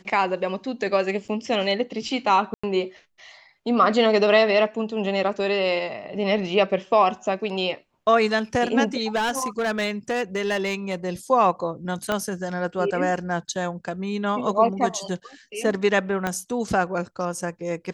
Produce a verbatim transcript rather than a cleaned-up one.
casa, abbiamo tutte cose che funzionano in elettricità, quindi immagino che dovrei avere appunto un generatore di energia per forza, quindi... O in alternativa in... sicuramente della legna e del fuoco. Non so se nella tua sì. taverna c'è un camino sì, o comunque ci sì. servirebbe una stufa, qualcosa che, che